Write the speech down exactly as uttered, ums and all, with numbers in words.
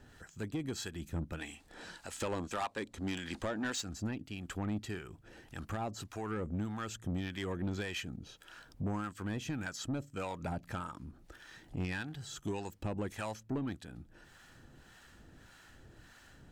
The Gigacity Company, a philanthropic community partner since nineteen twenty-two and proud supporter of numerous community organizations. More information at smithville dot com. And School of Public Health Bloomington,